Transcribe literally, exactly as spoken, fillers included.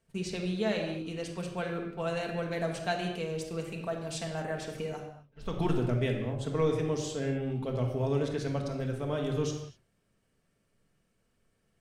y Sevilla y, y después vol- poder volver a Euskadi, que estuve cinco años en la Real Sociedad. Esto curte también, ¿no? Siempre lo decimos en cuanto a jugadores que se marchan de Lezama y estos